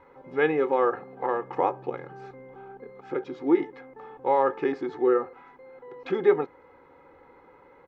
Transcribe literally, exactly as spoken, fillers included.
Many of our, our crop plants, such as wheat, are cases where two different